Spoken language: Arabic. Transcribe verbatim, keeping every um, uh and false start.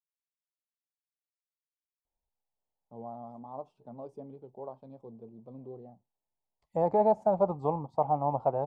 هو ما اعرفش كان ناقص يعمل ايه في الكوره عشان ياخد البالون دور يعني. هي كده كده السنه اللي فاتت ظلم بصراحه ان هو ما خدهاش.